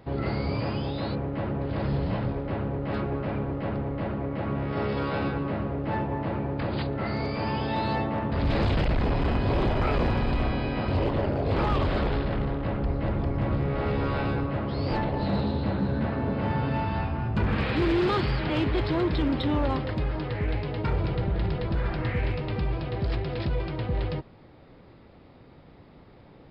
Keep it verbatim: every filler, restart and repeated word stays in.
Save the totem, Turok.